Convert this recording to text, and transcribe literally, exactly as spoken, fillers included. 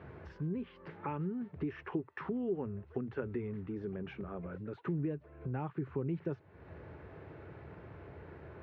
nicht an die Strukturen, unter denen diese Menschen arbeiten. Das tun wir nach wie vor nicht. Das